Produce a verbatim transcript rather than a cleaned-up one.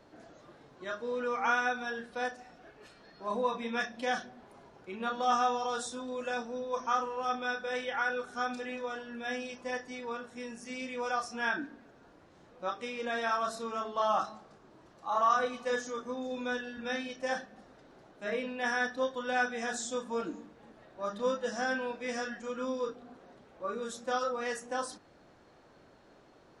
يقول عام الفتح وهو بمكة: إن الله ورسوله حرم بيع الخمر والميتة والخنزير والأصنام. فقيل: يا رسول الله، أرأيت شحوم الميتة فإنها تطلى بها السفن وتدهن بها الجلود ويستصبح